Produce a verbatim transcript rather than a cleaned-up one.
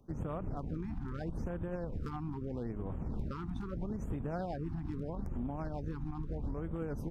পিছত আপুনি ৰাইট সাইডে টাৰ্ণ ল'ব লাগিব তাৰপিছত আপুনি সিধাই আহি থাকিব মই আজি আপোনালোকক লৈ গৈ আছো